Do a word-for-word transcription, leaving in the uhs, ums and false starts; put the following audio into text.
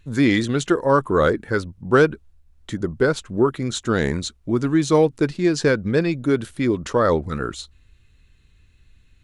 These Mister Arkwright has bred to the best working strains, with the result that he has had many good field trial winners.